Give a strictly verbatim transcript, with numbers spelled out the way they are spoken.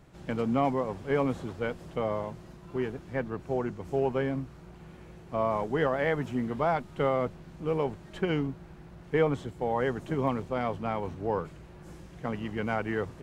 And the number of illnesses that uh, we had, had reported before then. Uh, we are averaging about uh, a little over two illnesses for every two hundred thousand hours worked. To kind of give you an idea of